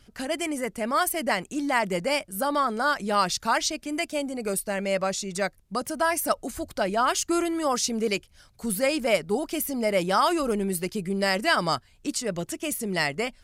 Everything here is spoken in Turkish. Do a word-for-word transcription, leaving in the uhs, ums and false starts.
Karadeniz'e temas eden illerde de zamanla yağış kar şeklinde kendini göstermeye başlayacak. Batıdaysa ufukta yağış görünmüyor şimdilik. Kuzey ve doğu kesimlere yağıyor önümüzdeki günlerde ama iç ve batı kesimlerde